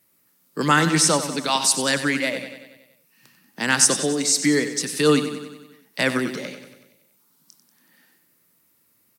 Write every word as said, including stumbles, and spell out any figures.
Remind yourself of the gospel every day and ask the Holy Spirit to fill you every day.